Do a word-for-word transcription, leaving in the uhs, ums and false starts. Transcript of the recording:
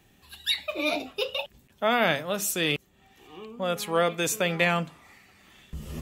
All right, let's see. Let's rub this thing down.